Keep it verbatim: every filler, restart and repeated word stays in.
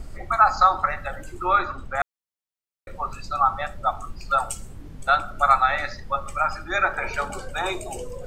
recuperação frente a vinte e dois, um belo posicionamento da produção, tanto paranaense quanto brasileira. Fechamos bem com